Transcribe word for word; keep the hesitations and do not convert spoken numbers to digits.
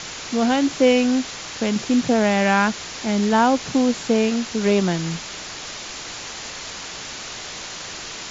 Mohan Singh, Quentin Pereira, and Lau Poo Seng Raymond.